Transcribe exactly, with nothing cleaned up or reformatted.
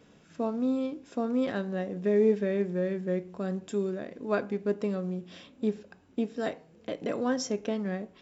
for me for me I'm like very very very very 关注 like what people think of me if if like at that one second right